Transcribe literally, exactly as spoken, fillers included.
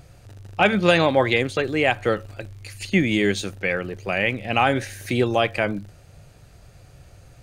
I've been playing a lot more games lately after a few years of barely playing, and I feel like I'm